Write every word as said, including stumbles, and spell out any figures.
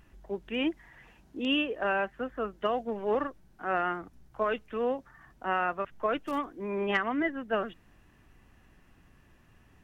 купи и а, са с договор, а, който, а, в който нямаме задължение